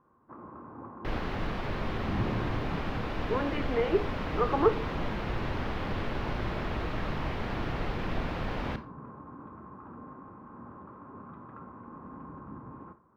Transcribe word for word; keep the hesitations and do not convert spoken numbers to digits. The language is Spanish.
¿Un Disney? ¿O cómo?